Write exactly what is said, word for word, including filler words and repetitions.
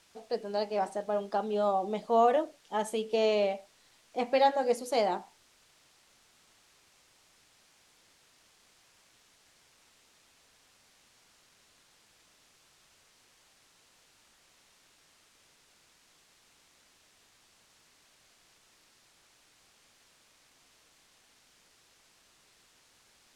pretender que va a ser para un cambio mejor, así que esperando que suceda.